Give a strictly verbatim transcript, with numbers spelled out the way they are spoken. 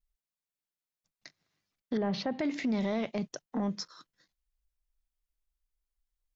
La chapelle funéraire est entre